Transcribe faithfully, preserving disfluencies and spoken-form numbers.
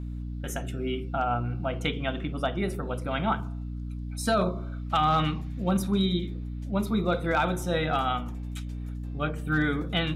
essentially um, like taking other people's ideas for what's going on. So um, once we once we look through, I would say um, look through, and